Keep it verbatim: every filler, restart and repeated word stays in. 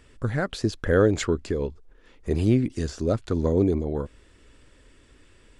Perhaps his parents were killed, and he is left alone in the world.